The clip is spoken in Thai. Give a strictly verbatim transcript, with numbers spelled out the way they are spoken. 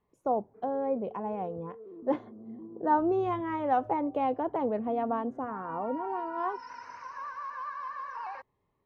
ศพเอยหรืออะไรอย่างเงี้ยแล้วมียังไงแล้วแฟนแกก็แต่งเป็นพยาบาลสาวน่ารัก